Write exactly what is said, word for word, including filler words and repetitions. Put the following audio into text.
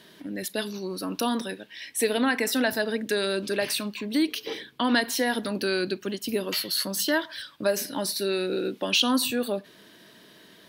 on espère vous entendre. C'est vraiment la question de la fabrique de, de l'action publique en matière donc, de, de politique des ressources foncières. On va, en se penchant sur